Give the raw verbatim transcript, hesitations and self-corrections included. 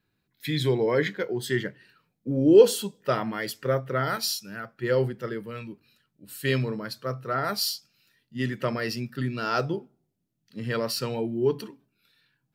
fisiológica, ou seja, o osso está mais para trás, né? A pelve está levando o fêmur mais para trás e ele está mais inclinado em relação ao outro.